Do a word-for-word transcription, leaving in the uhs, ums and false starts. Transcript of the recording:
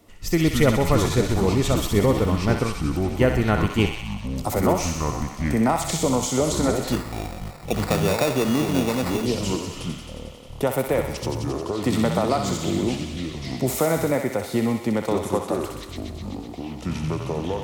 στη λήψη απόφασης επιβολής αυστηρότερων μέτρων για την Αττική. Αφενός, την αύξηση των νοσηλιών στην Αττική, όπου σταδιακά γεννήθηκε η γενέτεια και αφετέρου, τις μεταλλάξεις του ιού που φαίνεται να επιταχύνουν τη μεταδοτικότητά του.